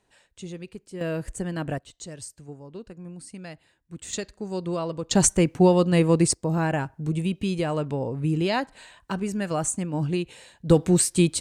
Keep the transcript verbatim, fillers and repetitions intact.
Čiže my keď chceme nabrať čerstvú vodu, tak my musíme buď všetku vodu alebo časť tej pôvodnej vody z pohára buď vypiť alebo vyliať, aby sme vlastne mohli dopustiť